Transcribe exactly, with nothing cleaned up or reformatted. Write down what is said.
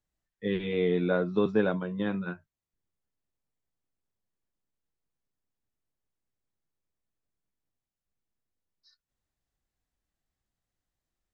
eh, las dos de la mañana.